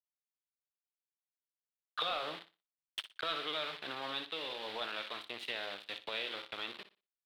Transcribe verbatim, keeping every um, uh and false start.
Claro, claro, claro. En un momento, bueno, la conciencia se fue, lógicamente.